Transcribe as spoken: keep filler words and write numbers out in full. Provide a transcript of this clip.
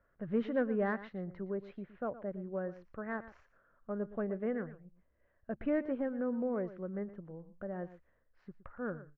the vision of the action into which he felt that he was, perhaps, on the point of entering, appeared to him no more as lamentable, but as superb.